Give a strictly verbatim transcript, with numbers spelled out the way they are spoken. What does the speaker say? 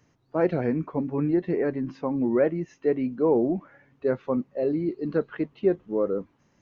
Weiterhin komponierte er den Song "Ready Steady Go", der von Ely interpretiert wurde.